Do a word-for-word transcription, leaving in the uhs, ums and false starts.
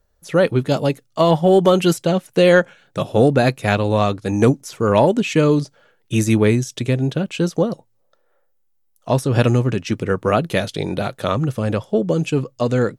That's right. We've got like a whole bunch of stuff there, the whole back catalog, the notes for all the shows, easy ways to get in touch as well. Also, head on over to jupiter broadcasting dot com to find a whole bunch of other